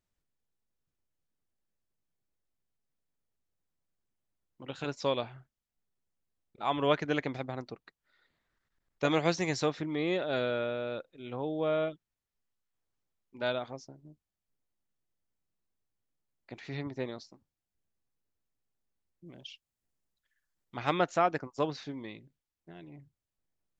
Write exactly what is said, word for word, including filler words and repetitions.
مرة خالد صالح. عمرو واكد ده اللي كان بيحب حنان ترك. تامر حسني كان سوا فيلم ايه آه اللي هو. لا لا خلاص. كان في فيلم تاني اصلا. ماشي. محمد سعد كان ظابط في فيلم ايه يعني.